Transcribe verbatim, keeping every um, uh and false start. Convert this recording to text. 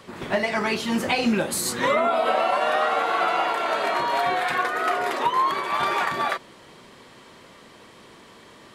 Alliteration's aimless.